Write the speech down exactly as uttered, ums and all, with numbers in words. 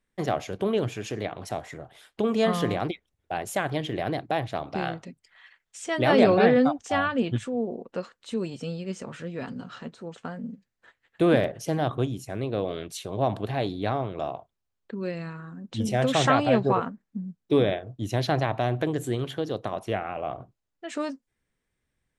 半小时，冬令时是两个小时，冬天是两点上班，夏天是两点半上对对班。对，现在两点有的半人上班，家里嗯，住的就已经一个小时远了，还做饭呢。对，现在和以前那种情况不太一样了。对啊，这以前上下都商业班就，化。嗯，对，以前上下班蹬个自行车就到家了。那时候